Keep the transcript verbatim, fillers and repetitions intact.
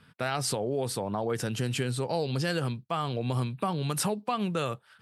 大家手握手，然后围成圈圈说：“哦，我们现在就很棒，我们很棒，我们超棒的。”